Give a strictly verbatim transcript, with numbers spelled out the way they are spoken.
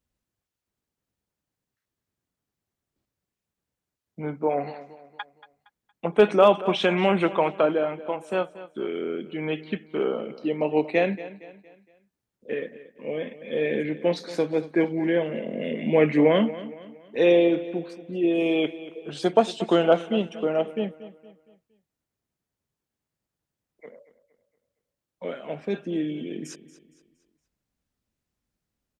Mais bon, en fait, là, prochainement, je compte aller à un concert de- d'une équipe euh, qui est marocaine. Et, ouais, et je pense que ça va se dérouler en, en mois de juin. Et pour ce qui est, je sais pas si tu connais la fille, tu connais la fille? Ouais, en fait, il,